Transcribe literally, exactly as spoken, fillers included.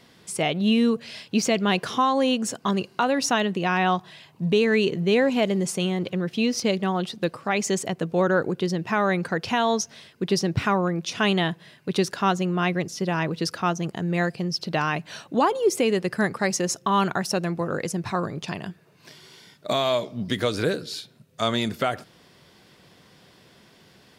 said. You you said my colleagues on the other side of the aisle bury their head in the sand and refuse to acknowledge the crisis at the border, which is empowering cartels, which is empowering China, which is causing migrants to die, which is causing Americans to die. Why do you say that the current crisis on our southern border is empowering China? Uh, because it is. I mean, the fact